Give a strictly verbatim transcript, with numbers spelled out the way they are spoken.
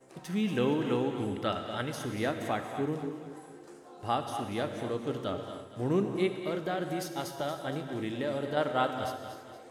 पृथ्वी ल्हव ल्हव घुंवता आनी सुर्याक फाट करून भाग सुर्याक फुडो करता, म्हुणून एक अर्दार दीस आसता आनी उरिल्ले अर्दार रात आसता.